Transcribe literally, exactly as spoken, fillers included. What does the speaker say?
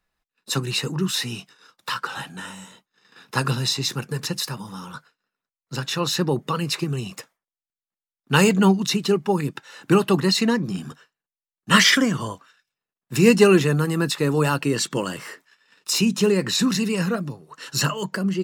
Co když se udusí? Takhle ne. Takhle si smrt nepředstavoval. Začal sebou panicky mlít. Najednou ucítil pohyb. Bylo to kdesi nad ním. Našli ho. Věděl, že na německé vojáky je spoleh. Cítil, jak zuřivě hrabou. Za okamžik